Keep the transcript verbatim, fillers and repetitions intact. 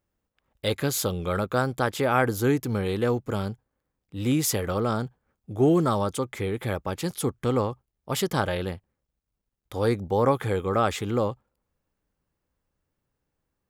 एका संगणकान ताचे आड जैत मेळयल्या उपरांत ली सॅडॉलान गो नांवाचो खेळ खेळपाचेंच सोडटलो अशें थारायलें. तो एक बरो खेळगडो आशिल्लो.